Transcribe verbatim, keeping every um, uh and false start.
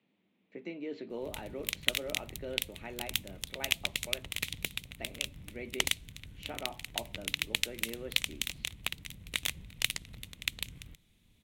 fifteen years ago, I wrote several articles to highlight the plight of polytechnic graduates shut out of the local universities.